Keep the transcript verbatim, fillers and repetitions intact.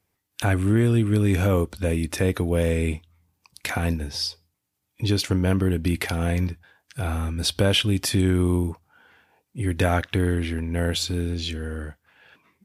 I really, really hope that you take away kindness. Just remember to be kind, um, especially to your doctors, your nurses, your